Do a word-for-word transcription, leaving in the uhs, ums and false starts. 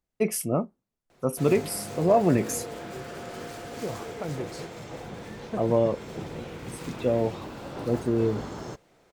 Nix, ne? Das mit X, das war wohl nix. Ja, kein Witz. Aber es gibt ja auch Leute,